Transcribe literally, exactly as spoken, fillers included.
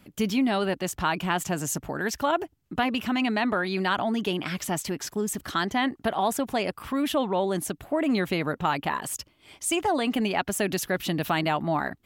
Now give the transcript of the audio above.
Did you know that this podcast has a supporters club? By becoming a member, you not only gain access to exclusive content, but also play a crucial role in supporting your favorite podcast. See the link in the episode description to find out more.